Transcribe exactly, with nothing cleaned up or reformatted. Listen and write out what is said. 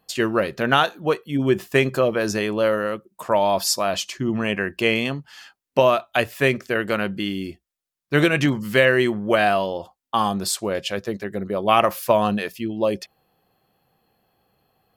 you're right. They're not what you would think of as a Lara Croft slash Tomb Raider game, but I think they're going to be, they're going to do very well on the Switch. I think they're going to be a lot of fun if you liked